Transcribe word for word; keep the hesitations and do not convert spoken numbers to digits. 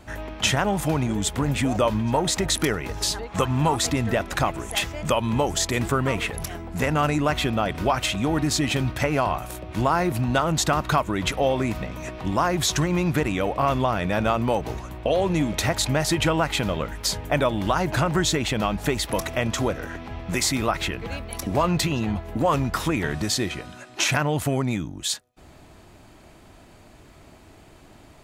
Channel four News brings you the most experience, the most in-depth coverage, the most information. Then on election night, watch your decision pay off. Live non-stop coverage all evening. Live streaming video online and on mobile. All new text message election alerts. And a live conversation on Facebook and Twitter. This election, one team, one clear decision. Channel four News.